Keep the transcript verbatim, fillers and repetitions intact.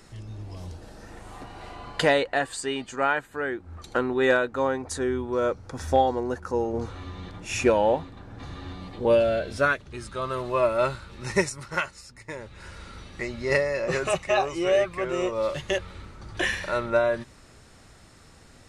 K F C drive-thru, and we are going to uh, perform a little show where Zach is gonna wear this mask. Yeah, it's cool. Yeah, cool. Buddy. And then